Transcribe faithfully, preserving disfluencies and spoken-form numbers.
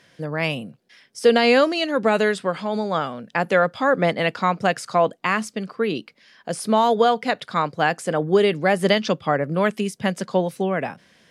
in the rain. So Naomi and her brothers were home alone at their apartment in a complex called Aspen Creek, a small, well-kept complex in a wooded residential part of northeast Pensacola, Florida.